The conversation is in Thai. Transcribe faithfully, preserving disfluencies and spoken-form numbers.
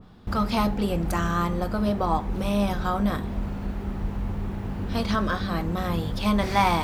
ก็แค่เปลี่ยนจานแล้วก็ไปบอกแม่เขาน่ะให้ทำอาหารใหม่แค่นั้นแหละ